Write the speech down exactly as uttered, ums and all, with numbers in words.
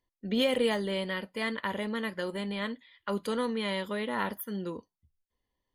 Bi herrialdeen artean harremanak daudenean autonomia egoera hartzen du.